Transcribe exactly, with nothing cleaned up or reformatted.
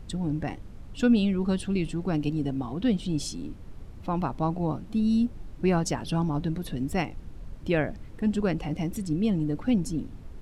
中文版说明如何处理主管给你的矛盾讯息。方法包括：第一，不要假装矛盾不存在；第二，跟主管谈谈自己面临的困境；